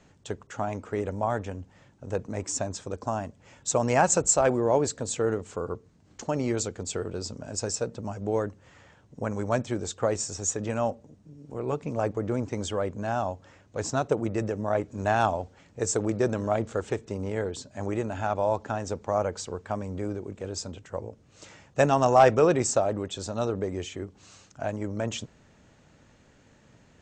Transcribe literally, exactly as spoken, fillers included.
to try and create a margin that makes sense for the client. So on the asset side, we were always conservative for twenty years of conservatism. As I said to my board when we went through this crisis, I said, you know, we're looking like we're doing things right now, but it's not that we did them right now, it's that we did them right for fifteen years, and we didn't have all kinds of products that were coming due that would get us into trouble. Then on the liability side, which is another big issue, and you mentioned